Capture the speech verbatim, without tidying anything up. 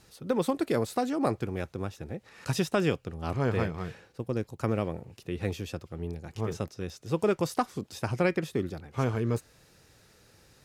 でもその時はスタジオマンっていうのもやってましてね、貸しスタジオっていうのがあって、はいはいはい、そこでこうカメラマン来て編集者とかみんなが来て撮影して、はい、そこでこうスタッフとして働いてる人いるじゃないですか、はいはい、います。